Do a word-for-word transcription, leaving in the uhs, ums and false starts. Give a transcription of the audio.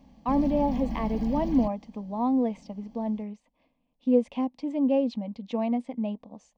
Armadale has added one more to the long list of his blunders. He has kept his engagement to join us at Naples,